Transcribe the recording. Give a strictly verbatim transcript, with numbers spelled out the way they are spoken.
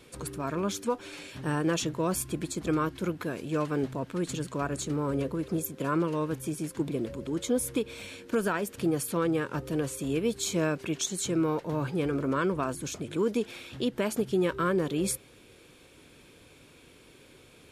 Stvaralaštvo. Naši gosti biće dramaturg Jovan Popović, razgovarat ćemo o njegovoj knjizi Drama Lovac iz izgubljene budućnosti, prozaistkinja Sonja Atanasijević, pričat ćemo o njenom romanu Vazdušni ljudi i pesnikinja Ana Rist